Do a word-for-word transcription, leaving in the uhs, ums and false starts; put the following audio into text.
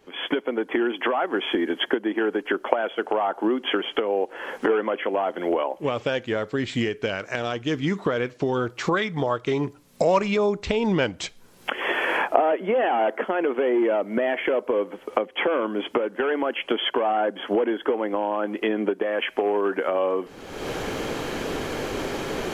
Sniffing the Tears driver's seat. It's good to hear that your classic rock roots are still very much alive and well. Well, thank you. I appreciate that. And I give you credit for trademarking audiotainment. Uh, yeah, kind of a uh, mashup of, of terms, but very much describes what is going on in the dashboard of